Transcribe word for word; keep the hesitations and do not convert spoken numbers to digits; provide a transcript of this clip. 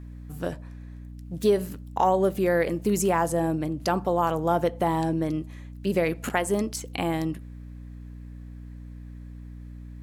give all of your enthusiasm and dump a lot of love at them and be very present and